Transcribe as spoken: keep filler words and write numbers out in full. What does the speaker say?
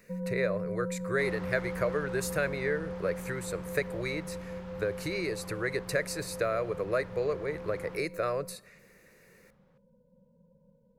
tail. It works great in heavy cover this time of year, like through some thick weeds. The key is to rig it Texas style with a light bullet weight, like an eighth ounce,